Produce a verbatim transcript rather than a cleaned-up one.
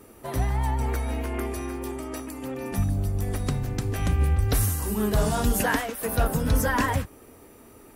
Kung hanggang ang zay, fai fa vun zay.